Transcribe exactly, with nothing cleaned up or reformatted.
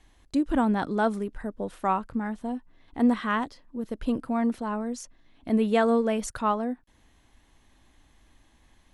Do put on that lovely purple frock, Martha, and the hat with the pink cornflowers, and the yellow lace collar.